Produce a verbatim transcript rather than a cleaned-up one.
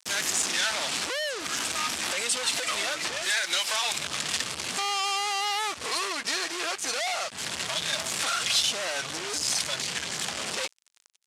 Back to Seattle. Woo! Thank you so much for picking me up. Yeah, no problem. Uh, ooh, dude, you hooked it up. Oh, yeah. Fuck yeah, dude.